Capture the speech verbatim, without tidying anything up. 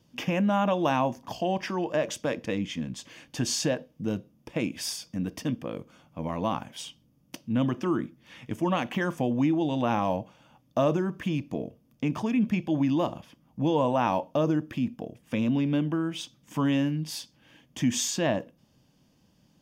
cannot allow cultural expectations to set the pace and the tempo of our lives. Number three, if we're not careful, we will allow other people, including people we love, will allow other people, family members, friends, to set